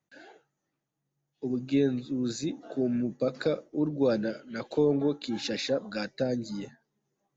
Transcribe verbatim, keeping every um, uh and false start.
Ubugenzuzi ku mupaka w'u Rwanda na Congo Kinshasa bwatangiye